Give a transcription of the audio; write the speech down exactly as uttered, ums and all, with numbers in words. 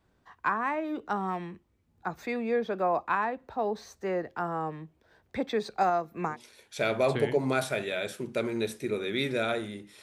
I, um, a few years ago, I posted um, pictures of my... O sea, va un poco Sí. más allá, es un, también un estilo de vida y,